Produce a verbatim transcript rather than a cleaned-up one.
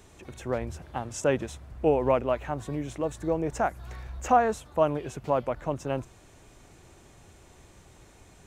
of terrains and stages. Or a rider like Hansen who just loves to go on the attack. Tyres, finally, are supplied by Continental.